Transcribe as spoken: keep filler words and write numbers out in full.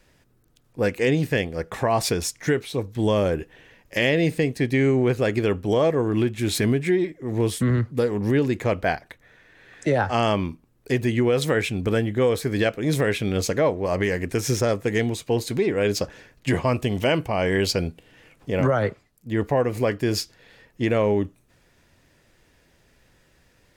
like anything, like crosses, strips of blood, anything to do with like either blood or religious imagery was mm-hmm. that would really cut back. Yeah. Um, in the U S version, but then you go see the Japanese version, and it's like, oh, well, I mean, this is how the game was supposed to be, right? It's like you're hunting vampires, and you know, right? You're part of like this, you know,